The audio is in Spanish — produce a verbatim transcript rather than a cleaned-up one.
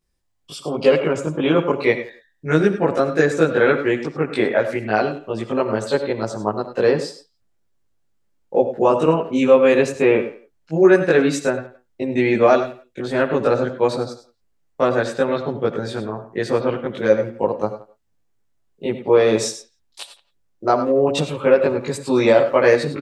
pues como quiera que no esté en peligro, porque no es lo importante esto de entregar el proyecto, porque al final nos dijo la maestra que en la semana tres o cuatro iba a haber este, pura entrevista individual, que nos iban a preguntar a hacer cosas para saber si tenemos las competencias o no, y eso va a ser lo que en realidad importa. Y pues da mucha flojera tener que estudiar para eso,